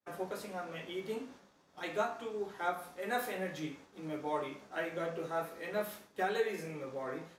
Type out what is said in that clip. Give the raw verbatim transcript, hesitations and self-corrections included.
focusing on my eating, I got to have enough energy in my body, I got to have enough calories in my body